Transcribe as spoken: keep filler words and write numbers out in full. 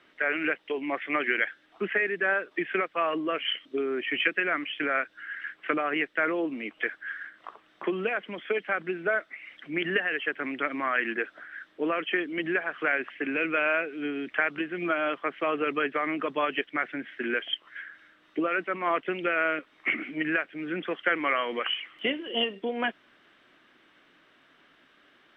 dərin rədd olmasına görə. Bu seridə bir sıra fəallar şirkət eləmişdilər, səlahiyyətləri olmayıbdır. Kulli atmosfer Təbrizdə milli hərəkətə mütəmayildir. Onlar ki, milli həqləri istəyirlər və Təbrizin və xüsusən Azərbaycanın qabağa getməsini istəyirlər. Bunlara cəmaatın və millətimizin çox marağı var. Siz bu